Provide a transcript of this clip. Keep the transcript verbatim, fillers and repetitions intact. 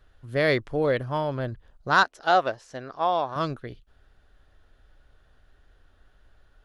Very poor at home, and lots of us, and all hungry.